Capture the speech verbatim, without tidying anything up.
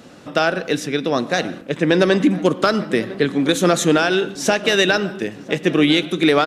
el secreto bancario. Es tremendamente importante que el Congreso Nacional saque adelante este proyecto que levanta